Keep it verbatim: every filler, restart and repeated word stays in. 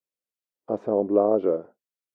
Assemblage